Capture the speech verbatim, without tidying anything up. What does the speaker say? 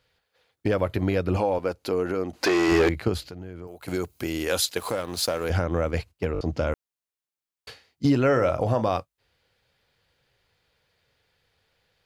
Vi har varit i Medelhavet och runt i kusten. Nu åker vi upp i Östersjön så här, och är här några veckor och sånt där. Gillar du det? Och han bara...